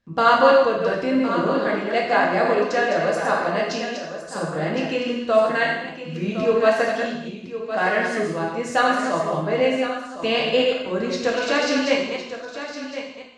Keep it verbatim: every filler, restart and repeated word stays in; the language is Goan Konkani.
बाबत पद्दतीन घडोवन हाडिल्ल्या कार्यावळीच्या वेवस्थापनाची सगळ्यांनी केल्ली तोखणाय वीट येवपासारकी, कारण सुरवाती सावन सोंपमेरेन तें एक अरिश्ट कशें आशिल्लें.